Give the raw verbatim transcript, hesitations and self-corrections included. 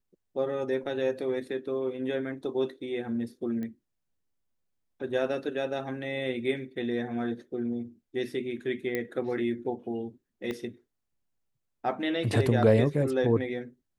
पर देखा जाए तो वैसे तो एंजॉयमेंट तो बहुत की है हमने स्कूल में। तो ज़्यादा तो ज़्यादा हमने गेम खेले हैं हमारे स्कूल में, जैसे कि क्रिकेट, कबड्डी, खो खो, ऐसे। आपने नहीं अच्छा, खेले तुम क्या गए आपके हो क्या स्कूल लाइफ में स्पोर्ट? गेम?